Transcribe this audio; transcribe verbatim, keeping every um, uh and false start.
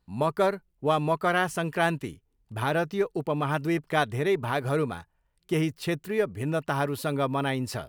मकर वा मकरा सङ्क्रान्ति भारतीय उपमहाद्वीपका धेरै भागहरूमा केही क्षेत्रीय भिन्नताहरूसँग मनाइन्छ।